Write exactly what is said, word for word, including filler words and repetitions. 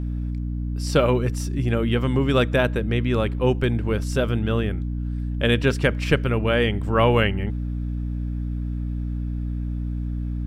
So it's, you know, you have a movie like that that maybe like opened with seven million and it just kept chipping away and growing. And